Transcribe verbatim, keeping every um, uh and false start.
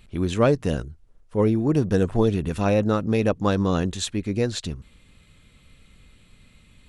He was right then, for he would have been appointed if I had not made up my mind to speak against him.